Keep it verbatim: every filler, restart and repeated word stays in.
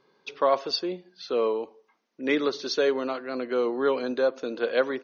prophecy, so needless to say, we're not going to go real in-depth into everything.